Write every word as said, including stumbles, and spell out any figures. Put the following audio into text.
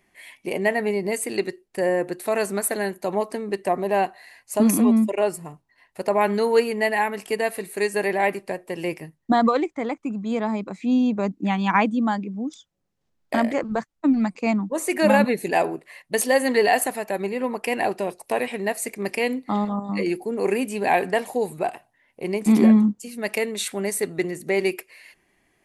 لان انا من الناس اللي بت بتفرز مثلا الطماطم، بتعملها صلصه م-م. وتفرزها. فطبعا نو واي ان انا اعمل كده في الفريزر العادي بتاع التلاجة. ما بقولك تلاجتي كبيرة، هيبقى فيه بد... يعني عادي ما اجيبوش. انا بج- بخاف من مكانه. بصي ما جربي في الاول، بس لازم للاسف هتعملي له مكان او تقترحي لنفسك مكان اه. يكون اوريدي بقى. ده الخوف بقى، ان انت م-م. تحطيه في مكان مش مناسب بالنسبه لك.